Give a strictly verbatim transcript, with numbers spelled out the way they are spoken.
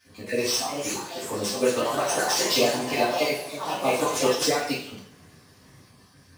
interessanti, come questo non basta, c'è anche la tecnica ai consorziati